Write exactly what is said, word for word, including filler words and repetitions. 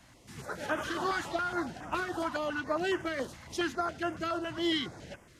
If she goes down, I go down, and believe me, she's not going down at me.